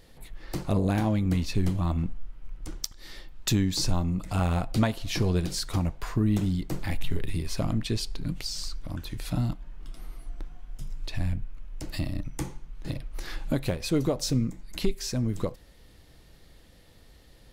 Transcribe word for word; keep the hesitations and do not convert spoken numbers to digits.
allowing me to um, do some uh, making sure that it's kind of pretty accurate here. So I'm just, oops, gone too far. Tab and there. Okay, so we've got some kicks and we've got